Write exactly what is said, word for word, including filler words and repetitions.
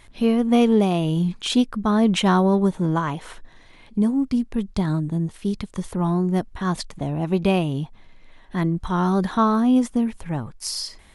Here they lay, cheek by jowl with life, no deeper down than the feet of the throng that passed there every day, and piled high as their throats.